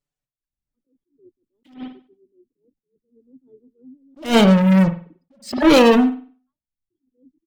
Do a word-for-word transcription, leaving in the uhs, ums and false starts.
É, isso aí.